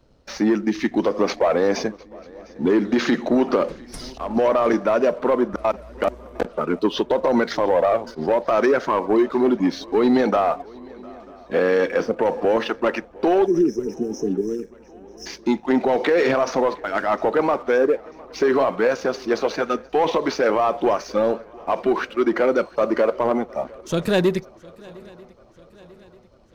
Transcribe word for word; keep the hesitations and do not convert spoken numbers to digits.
Ele dificulta a transparência, né? Ele dificulta a moralidade e a probidade. Cara. Então, eu sou totalmente favorável, votarei a favor e, como eu lhe disse, vou emendar é, essa proposta para que todos os órgãos da Assembleia, em, em qualquer relação a, a qualquer matéria, sejam abertos e a, a sociedade possa observar a atuação, a postura de cada deputado, de cada parlamentar. Só acredita que